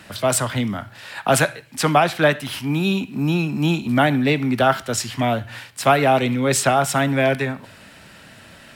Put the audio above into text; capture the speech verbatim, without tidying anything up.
was auch immer. Also zum Beispiel hätte ich nie, nie, nie in meinem Leben gedacht, dass ich mal zwei Jahre in den U S A sein werde.